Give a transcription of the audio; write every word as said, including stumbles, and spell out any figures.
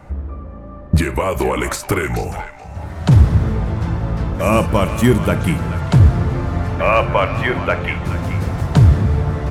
Llevado al extremo. A partir de aquí. A partir de aquí.